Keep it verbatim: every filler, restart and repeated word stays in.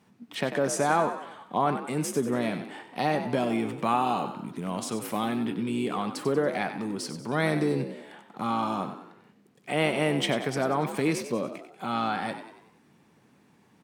Check, Check us, us out, out on Instagram, Instagram at Belly of Bob. You can also find me on Twitter at Lewis of Brandon. Uh, and, and check us out on Facebook uh, at